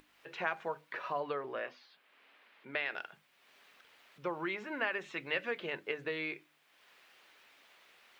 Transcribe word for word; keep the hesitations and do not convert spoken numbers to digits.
tap for colorless mana. The reason that is significant is they